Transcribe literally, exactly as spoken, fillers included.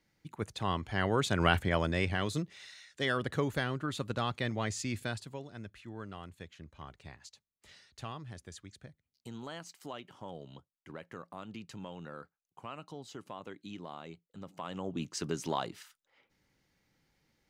With Tom Powers and Raphaela Nehausen. They are the co-founders of the Doc N Y C Festival and the Pure Nonfiction Podcast. Tom has this week's pick. In Last Flight Home, director Andi Timoner chronicles her father Eli in the final weeks of his life.